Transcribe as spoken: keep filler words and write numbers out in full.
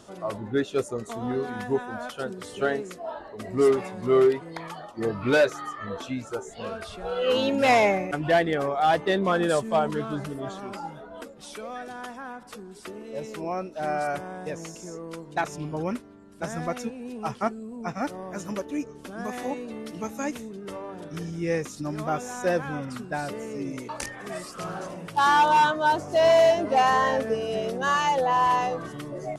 I'll be gracious unto you. You go from strength to strength, from glory to glory. You're blessed in Jesus' name. Amen. I'm Daniel. I attend Mountain of Fire Miracles Ministries. That's one. Uh, yes, that's number one. That's number two. Uh huh. Uh huh. That's number three. Number four. Number five. Yes, number seven. That's it. I am a stranger in my life.